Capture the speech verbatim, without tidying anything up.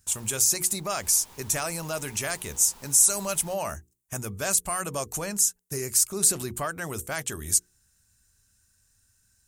From just sixty bucks, Italian leather jackets, and so much more. And the best part about Quince, they exclusively partner with factories